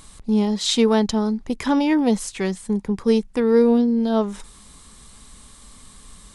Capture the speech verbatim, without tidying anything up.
Yes, she went on, become your mistress and complete the ruin of...